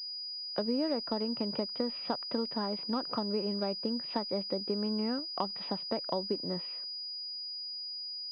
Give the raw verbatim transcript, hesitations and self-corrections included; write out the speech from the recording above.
A video recording can capture subtleties not conveyed in writing, such as the demeanor of the suspect or witness.